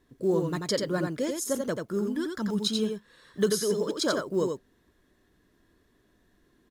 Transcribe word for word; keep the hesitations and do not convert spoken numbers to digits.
của Mặt trận Đoàn kết Dân tộc Cứu nước Campuchia được sự hỗ trợ của